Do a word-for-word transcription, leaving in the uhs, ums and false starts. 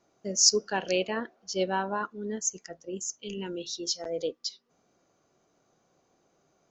En su carrera llevaba una cicatriz en la mejilla derecha.